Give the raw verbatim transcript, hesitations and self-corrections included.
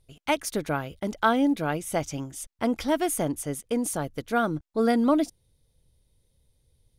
extra dry and iron dry settings, and clever sensors inside the drum will then monitor